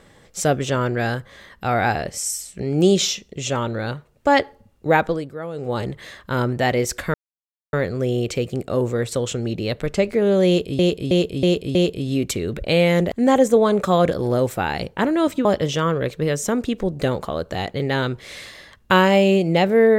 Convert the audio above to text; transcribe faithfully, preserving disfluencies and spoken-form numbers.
subgenre or a niche genre, but rapidly growing one um, that is currently taking over social media, particularly YouTube, and, and that is the one called lo-fi. I don't know if you call it a genre because some people don't call it that, and um, I never